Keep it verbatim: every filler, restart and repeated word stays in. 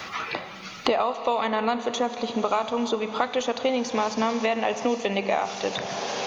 Der Aufbau einer landwirtschaftlichen Beratung sowie praktischer Trainingsmaßnahmen werden als notwendig erachtet.